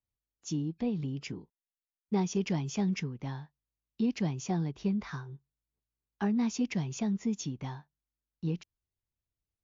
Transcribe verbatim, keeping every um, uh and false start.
即背离主。那些转向主的，也转向了天堂，而那些转向自己的，也